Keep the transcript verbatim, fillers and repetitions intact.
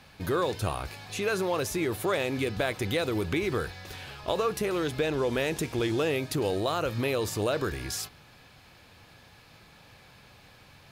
Girl talk. She doesn't want to see her friend get back together with Bieber. Although Taylor has been romantically linked to a lot of male celebrities,